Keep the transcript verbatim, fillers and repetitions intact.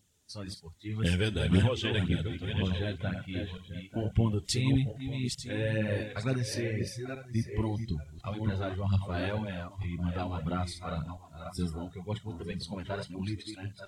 esportivas. É verdade. O Rogério aqui, o Rogério está aqui compondo o time. É, agradecer de pronto ao empresário João Rafael e mandar um abraço para o seu João, que eu gosto muito também dos comentários políticos, né?